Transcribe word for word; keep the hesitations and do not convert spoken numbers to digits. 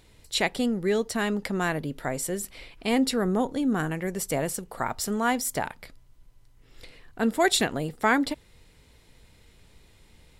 checking real-time commodity prices, and to remotely monitor the status of crops and livestock. Unfortunately, farm te-